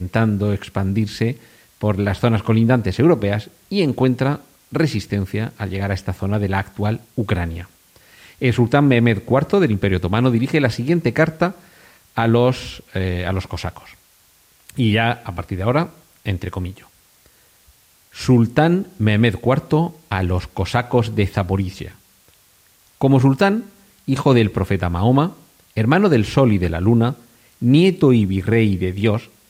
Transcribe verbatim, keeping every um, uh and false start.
intentando expandirse por las zonas colindantes europeas y encuentra resistencia al llegar a esta zona de la actual Ucrania. El sultán Mehmed cuarto del Imperio Otomano dirige la siguiente carta a los, eh, a los cosacos. Y ya a partir de ahora, entrecomillo. Sultán Mehmed cuarto a los cosacos de Zaporizhia. Como sultán, hijo del profeta Mahoma, hermano del sol y de la luna, nieto y virrey de Dios,